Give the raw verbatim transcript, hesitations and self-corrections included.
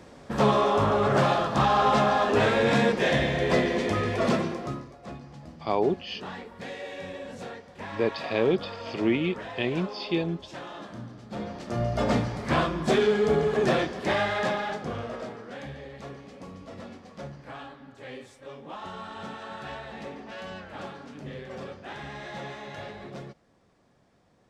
Pouch that held three ancient Come to the cabaret. Come taste the wine. Come hear the band.